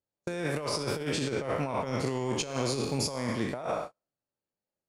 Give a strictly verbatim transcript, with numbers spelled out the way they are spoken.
Vreau să le felicit de pe acum pentru ce am văzut cum s-au implicat.